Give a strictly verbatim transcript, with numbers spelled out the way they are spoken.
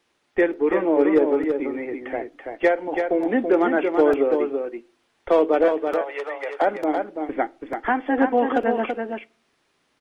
دل برون آری از آن سینه تن، گرم خونه به منش بازاری تا برای قلبم بزن. همسر با خدش